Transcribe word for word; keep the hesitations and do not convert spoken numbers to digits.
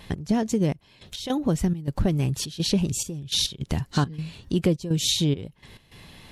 你知道这个生活上面的困难其实是很现实的哈，一个就是